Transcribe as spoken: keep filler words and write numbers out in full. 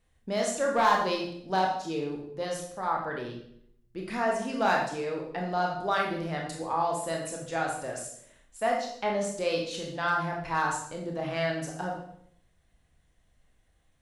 Mister Bradley left you this property because he loved you, and love blinded him to all sense of justice. Such an estate should not have passed into the hands of